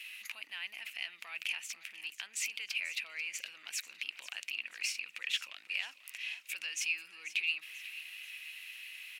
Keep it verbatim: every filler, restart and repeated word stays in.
point nine F M, broadcasting from the unceded territories of the Musqueam people at the University of British Columbia. For those of you who are tuning in